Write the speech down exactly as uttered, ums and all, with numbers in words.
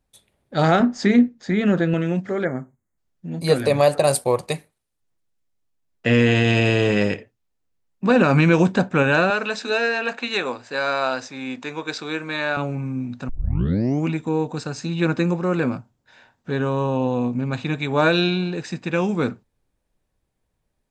Ajá, sí, sí, no tengo ningún problema. Ningún Y el tema problema. del transporte. Eh, bueno, a mí me gusta explorar las ciudades a las que llego. O sea, si tengo que subirme a un transporte público o cosas así, yo no tengo problema. Pero me imagino que igual existirá Uber.